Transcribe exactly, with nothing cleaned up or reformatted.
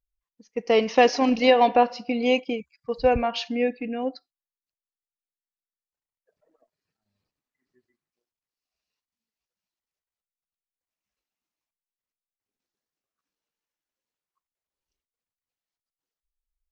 Est-ce que tu as une façon de lire en particulier qui, qui pour toi marche mieux qu'une autre?